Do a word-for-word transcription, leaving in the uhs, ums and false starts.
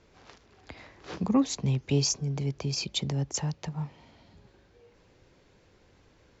грустные песни две тысячи двадцатого